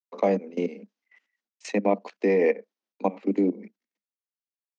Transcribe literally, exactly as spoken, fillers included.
高いのに、狭くて、ま、古い